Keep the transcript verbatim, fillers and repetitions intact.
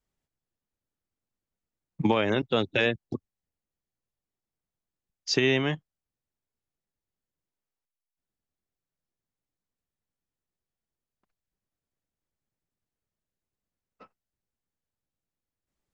Bueno, entonces, sí, dime.